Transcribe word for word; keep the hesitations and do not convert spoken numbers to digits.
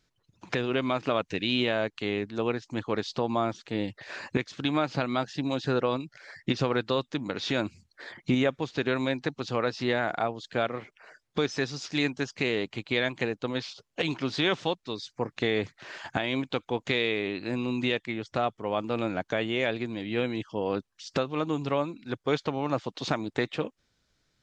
que dure más la batería, que logres mejores tomas, que le exprimas al máximo ese dron y sobre todo tu inversión. Y ya posteriormente, pues ahora sí a, a buscar pues esos clientes que, que quieran que le tomes e inclusive fotos, porque a mí me tocó que en un día que yo estaba probándolo en la calle, alguien me vio y me dijo, ¿estás volando un dron? ¿Le puedes tomar unas fotos a mi techo?